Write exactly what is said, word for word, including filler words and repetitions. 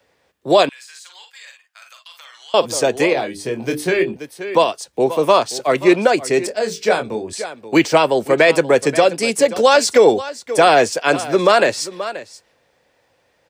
One is a Salopian, and the other loves a day out in the Toon. But both of us are united as Jambos. We travel from Edinburgh to Dundee to Glasgow. Daz and the Manus.